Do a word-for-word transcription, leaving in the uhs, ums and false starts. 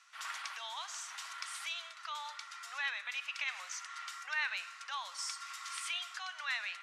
dos, cinco, nueve. Verifiquemos. nueve, dos, cinco, nueve.